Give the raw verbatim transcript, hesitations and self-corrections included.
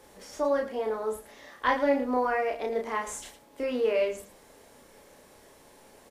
solar panels. I've learned more in the past three years